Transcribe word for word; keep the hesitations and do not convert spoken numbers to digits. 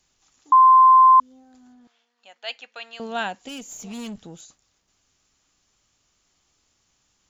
Я так и поняла, ты свинтус.